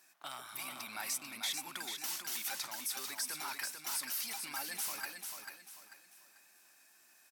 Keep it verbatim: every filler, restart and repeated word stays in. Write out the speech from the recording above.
Wie in die meisten Menschen Udo, die vertrauenswürdigste Marke, zum vierten Mal in Folge.